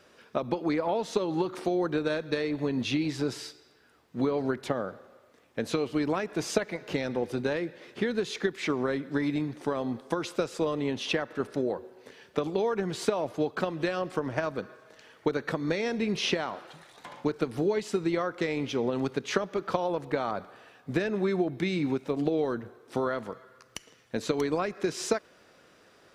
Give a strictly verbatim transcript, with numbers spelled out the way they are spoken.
Uh, but we also look forward to that day when Jesus will return. And so as we light the second candle today, hear the scripture reading from First Thessalonians chapter four. The Lord himself will come down from heaven with a commanding shout, with the voice of the archangel, and with the trumpet call of God. Then we will be with the Lord forever. And so we light this second